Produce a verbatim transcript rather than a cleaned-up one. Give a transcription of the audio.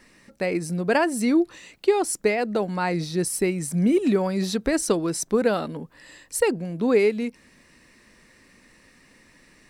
Hotéis no Brasil que hospedam mais de seis milhões de pessoas por ano. Segundo ele,